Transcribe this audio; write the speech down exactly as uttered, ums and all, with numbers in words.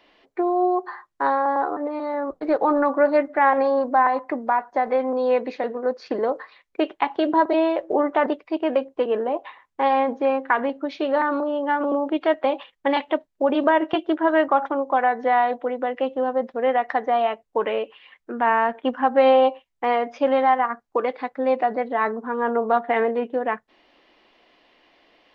একটু আহ মানে ওই যে অন্য গ্রহের প্রাণী বা একটু বাচ্চাদের নিয়ে বিষয়গুলো ছিল। ঠিক একইভাবে উল্টা দিক থেকে দেখতে গেলে আহ, যে কাবি খুশি গাম গাম মুভিটাতে মানে একটা পরিবারকে কিভাবে গঠন করা যায়, পরিবারকে কিভাবে ধরে রাখা যায় এক করে, বা কিভাবে আহ, ছেলেরা রাগ করে থাকলে তাদের রাগ ভাঙানো বা ফ্যামিলিকেও রাগ